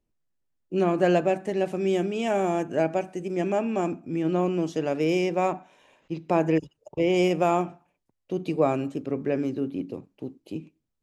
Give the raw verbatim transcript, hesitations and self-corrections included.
No, dalla parte della famiglia mia, dalla parte di mia mamma, mio nonno ce l'aveva, il padre ce l'aveva, tutti quanti problemi d'udito, tutti.